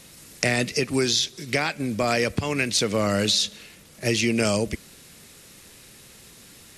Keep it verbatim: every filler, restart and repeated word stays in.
And it was gotten by opponents of ours, as you know.